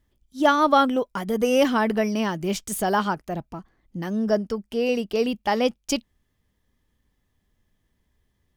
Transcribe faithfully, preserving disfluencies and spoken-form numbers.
ಯಾವಾಗ್ಲೂ ಅದದೇ ಹಾಡ್ಗಳ್ನೇ ಅದೆಷ್ಟ್ ಸಲ ಹಾಕ್ತಾರಪ್ಪ, ನಂಗಂತೂ ಕೇಳಿ ಕೇಳಿ ತಲೆ ಚಿಟ್.